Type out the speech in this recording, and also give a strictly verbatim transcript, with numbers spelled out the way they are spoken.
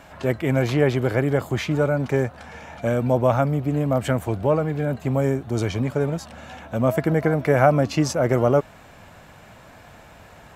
یک انرژی عجیب غریب خوشی دارن که ما با هم می‌بینیم، همچنان فوتبال هم می‌بینن، تیم‌های دوزاشنی خود امروز. ما فکر می‌کردیم که همه چیز اگر والا